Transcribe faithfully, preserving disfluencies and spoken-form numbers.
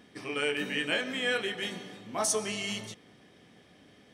Hlery by nemieli by maso míť.